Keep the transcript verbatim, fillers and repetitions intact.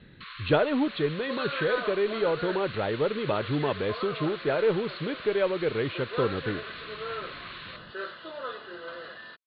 જ્યારે હું ચેન્નઈમાં શેર કરેલી ઓટોમાં ડ્રાઈવરની બાજુમાં બેસું છું ત્યારે હું સ્મિત કર્યા વગર રહી શકતો નથી.